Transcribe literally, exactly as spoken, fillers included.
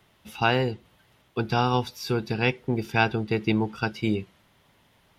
Fall und darauf zur direkten Gefährdung der Demokratie.